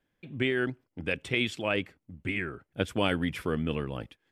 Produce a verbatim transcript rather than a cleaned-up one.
Beer that tastes like beer. That's why I reach for a Miller Lite.